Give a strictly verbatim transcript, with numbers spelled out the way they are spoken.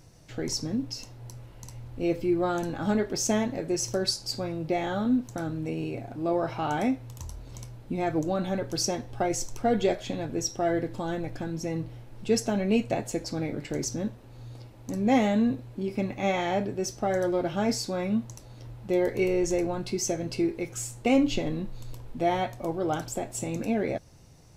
tracement. If you run one hundred percent of this first swing down from the lower high, you have a one hundred percent price projection of this prior decline that comes in just underneath that six one eight retracement. And then you can add this prior low to high swing. There is a one two seven two extension that overlaps that same area.